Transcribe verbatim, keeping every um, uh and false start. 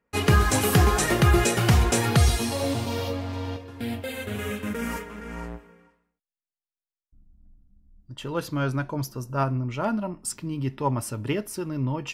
Началось мое знакомство с данным жанром с книги Томаса Брецины «Ночь